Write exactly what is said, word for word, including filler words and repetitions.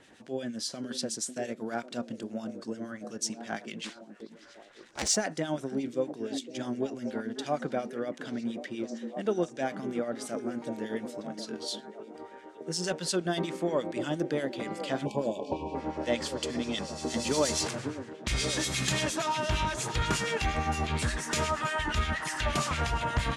boy in the Somerset aesthetic wrapped up into one glimmering glitzy package. I sat down with the lead vocalist, John Whitlinger, to talk about their upcoming E P and to look back on the artists that lent them their influences. This is episode ninety-four of Behind the Barricade with Kevin Paul. Thanks for tuning in. Enjoy!